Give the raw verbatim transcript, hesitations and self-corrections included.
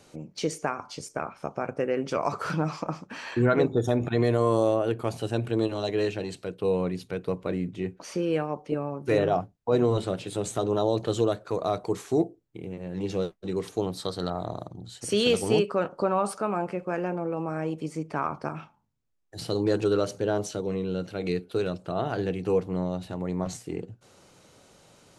Ci sta, ci sta, fa parte del gioco, no? Sicuramente sempre meno, costa sempre meno la Grecia rispetto, rispetto a Parigi. Sì, ovvio, ovvio. Spera. Poi non lo so, ci sono stato una volta solo a, Co- a Corfù, eh, l'isola di Corfù, non so se la, se, se Sì, la sì, conosci. con- conosco, ma anche quella non l'ho mai visitata. È stato un viaggio della speranza con il traghetto, in realtà. Al ritorno siamo rimasti